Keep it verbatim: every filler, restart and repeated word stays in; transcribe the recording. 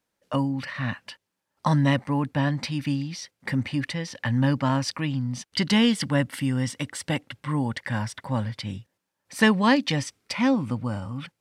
old hat. On their broadband T Vs, computers and mobile screens, today's web viewers expect broadcast quality. So why just tell the world